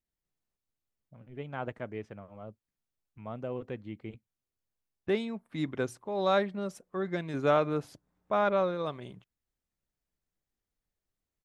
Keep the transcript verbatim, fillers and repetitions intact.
Não me vem nada à cabeça, não. Mas manda outra dica aí. Tenho fibras colágenas organizadas paralelamente.